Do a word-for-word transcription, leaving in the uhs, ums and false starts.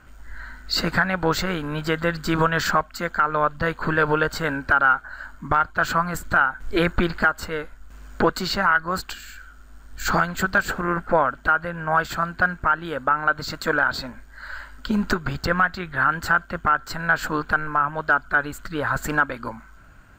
সেখানে বসেই নিজেদের জীবনের সবচেয়ে কালো অধ্যায় খুলে বলেছেন তারা বার্তা সংস্থা এপির কাছে। পঁচিশে আগস্ট সহিংসতা শুরুর পর তাদের নয় সন্তান পালিয়ে বাংলাদেশে চলে আসেন, কিন্তু ভিটেমাটির ঘ্রাণ ছাড়তে পারছেন না সুলতান মাহমুদ আর তার স্ত্রী হাসিনা বেগম।